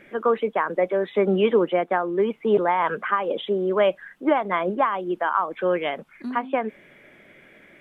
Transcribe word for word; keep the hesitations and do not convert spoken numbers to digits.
这个故事讲的就是女主角叫 Lucy Lam， 她也是一位越南亚裔的澳洲人，她现在